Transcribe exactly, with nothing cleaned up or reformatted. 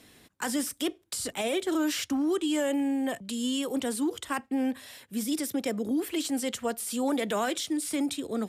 Also es gibt ältere Studien, die untersucht hatten, wie sieht es mit der beruflichen Situation der deutschen Sinti und